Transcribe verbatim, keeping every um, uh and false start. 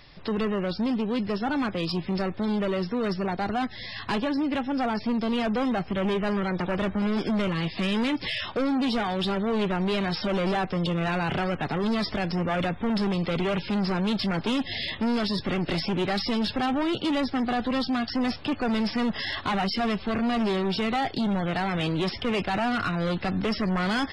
d'octubre de dos mil divuit, des d'ara mateix i fins al punt de les dues de la tarda, aquí als micròfons a la sintonia d'Onda Cero Lleida del noranta-quatre punt u de la F M. Un dijous avui d'ambient assolellat en general arreu de Catalunya, estrats de boira, punts de l'interior fins a mig matí. No s'esperen precipitacions per avui i les temperatures màximes que comencen a baixar de forma lleugera i moderadament. I és que de cara al cap de setmana